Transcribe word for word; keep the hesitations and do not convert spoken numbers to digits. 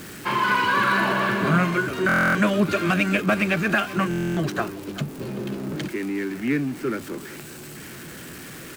No, no gusta, Mazinger, Mazinger Z no, no gusta. Que ni el viento la toque.